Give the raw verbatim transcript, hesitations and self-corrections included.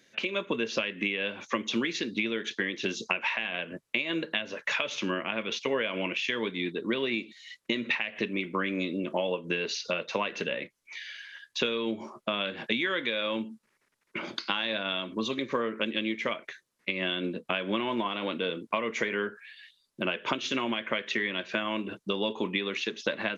came up with this idea from some recent dealer experiences I've had. And as a customer, I have a story I want to share with you that really impacted me bringing all of this uh, to light today. So uh, a year ago, I uh, was looking for a, a new truck, and I went online. I went to Auto Trader, and I punched in all my criteria, and I found the local dealerships that had